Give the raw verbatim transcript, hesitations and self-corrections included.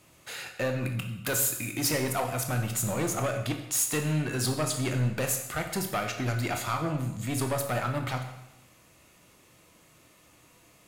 Ähm, das ist ja jetzt auch erstmal nichts Neues, aber gibt es denn sowas wie ein Best-Practice-Beispiel? Haben Sie Erfahrung, wie sowas bei anderen Plattformen